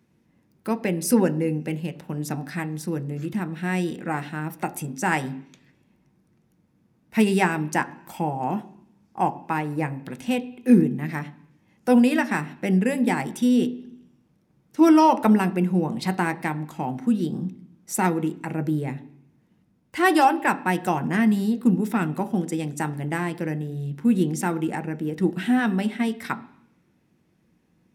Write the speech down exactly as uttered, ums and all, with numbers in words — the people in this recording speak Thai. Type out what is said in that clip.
ก็เป็นส่วนหนึ่งเป็นเหตุผลสำคัญส่วนหนึ่งที่ทำให้ราฮาฟตัดสินใจพยายามจะขอออกไปยังประเทศอื่นนะคะตรงนี้ล่ะค่ะเป็นเรื่องใหญ่ที่ทั่วโลกกำลังเป็นห่วงชะตากรรมของผู้หญิงซาอุดิอาระเบียถ้าย้อนกลับไปก่อนหน้านี้คุณผู้ฟังก็คงจะยังจำกันได้กรณีผู้หญิงซาอุดิอาระเบียถูกห้ามไม่ให้ขับ